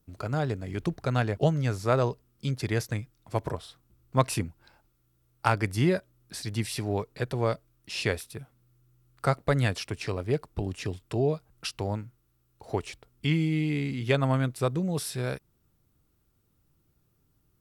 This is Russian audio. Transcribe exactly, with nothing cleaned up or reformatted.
канале, на YouTube-канале, он мне задал интересный вопрос. Максим, а где среди всего этого счастье? Как понять, что человек получил то, что он хочет? И я на момент задумался.